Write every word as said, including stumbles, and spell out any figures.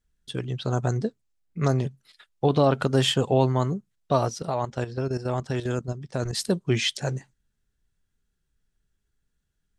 söyleyeyim sana ben de. Hani oda arkadaşı olmanın bazı avantajları, dezavantajlarından bir tanesi de bu işte hani.